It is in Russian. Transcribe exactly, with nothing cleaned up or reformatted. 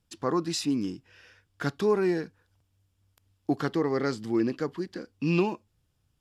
породы свиней, которые, у которого раздвоены копыта, но